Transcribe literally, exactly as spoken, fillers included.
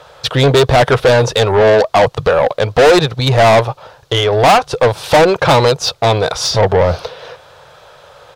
as Green Bay Packer fans and roll out the barrel. And boy, did we have a lot of fun comments on this. Oh boy.